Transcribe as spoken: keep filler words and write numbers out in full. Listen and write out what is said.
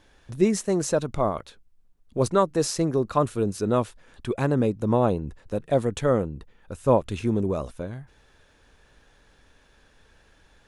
These things set apart, was not this single confidence enough to animate the mind that ever turned a thought to human welfare?